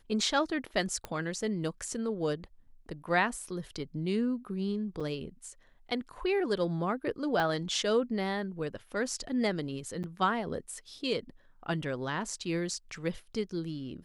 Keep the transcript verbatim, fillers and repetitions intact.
In sheltered fence corners and nooks in the wood, the grass lifted new green blades, and queer little Margaret Llewellyn showed Nan where the first anemones and violets hid under last year's drifted leaves.